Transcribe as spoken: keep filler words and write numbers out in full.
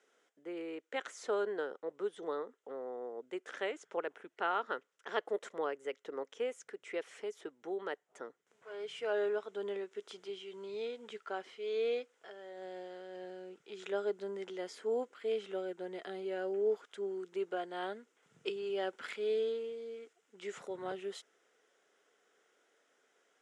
Des personnes en besoin, en détresse pour la plupart. Raconte-moi exactement, qu'est-ce que tu as fait ce beau matin? Ouais, je suis allée leur donner le petit déjeuner, du café, euh, et je leur ai donné de la soupe, après je leur ai donné un yaourt ou des bananes, et après du fromage aussi.